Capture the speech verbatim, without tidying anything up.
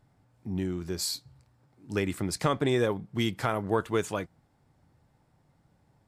knew this lady from this company that we kind of worked with like